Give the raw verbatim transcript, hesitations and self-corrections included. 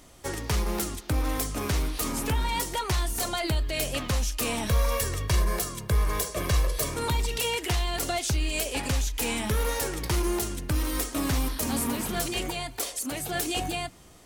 Строят дома, самолеты, игрушки. Мальчики играют в большие игрушки. Но смысла в них нет, смысла в них нет.